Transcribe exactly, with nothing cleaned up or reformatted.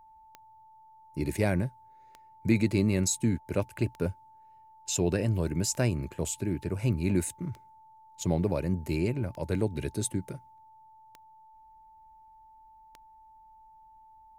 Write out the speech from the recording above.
I det fjerne, bygget inn i en stupratt klippe, så det enorme steinklostret ut til å henge i luften, som om det var en del av det loddrette stupet.